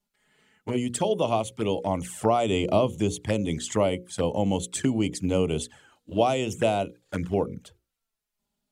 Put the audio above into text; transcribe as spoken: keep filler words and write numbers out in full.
Well, you told the hospital on Friday of this pending strike, so almost two weeks' notice. Why is that important?